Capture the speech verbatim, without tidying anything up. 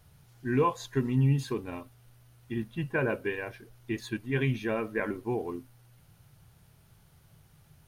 Lorsque minuit sonna, il quitta la berge et se dirigea vers le Voreux.